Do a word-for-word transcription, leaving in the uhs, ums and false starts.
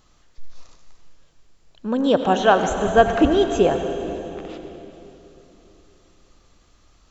мне пожалуйста заткните